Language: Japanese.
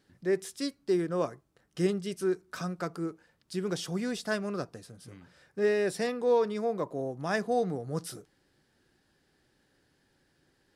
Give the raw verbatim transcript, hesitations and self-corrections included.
で土っていうのは現実感覚自分が所有したいものだったりするんですよ、うん、で戦後日本がこうマイホームを持つ